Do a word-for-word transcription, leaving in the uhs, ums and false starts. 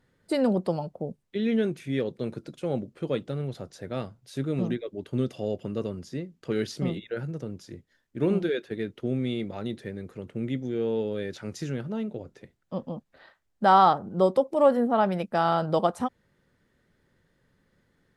수 있는 것도 많고. 일, 이 년 뒤에 어떤 그 특정한 목표가 있다는 것 자체가 지금 응, 우리가 뭐 돈을 더 번다든지 더 열심히 응, 일을 한다든지 이런 응, 데에 되게 도움이 많이 되는 그런 동기부여의 장치 중에 하나인 것 같아. 응, 응. 나, 너 똑부러진 사람이니까 너가